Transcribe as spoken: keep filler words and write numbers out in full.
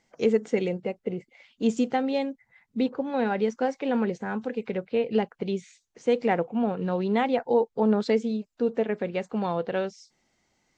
es excelente actriz. Y sí también vi como de varias cosas que la molestaban porque creo que la actriz se declaró como no binaria o, o no sé si tú te referías como a otros,